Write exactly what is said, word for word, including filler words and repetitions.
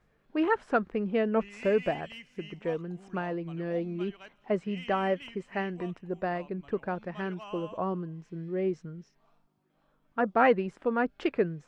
"We have something here not so bad," said the German, smiling knowingly, as he dived his hand into the bag and took out a handful of almonds and raisins. "I buy these for my chickens,"